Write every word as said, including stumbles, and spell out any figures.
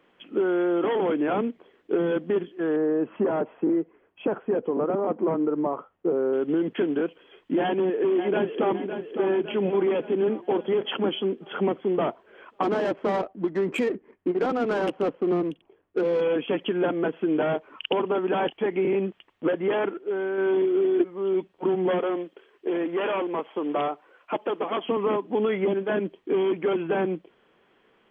e, rol oynayan e, bir e, siyasi şahsiyet olarak adlandırmak e, mümkündür. Yani e, İran İslam e, Cumhuriyeti'nin ortaya çıkmasın, çıkmasında anayasa, bugünkü İran Anayasası'nın e, şekillenmesinde, orada vilayet fekihin ve diğer e, kurumların e, yer almasında, hatta daha sonra bunu yeniden e, gözden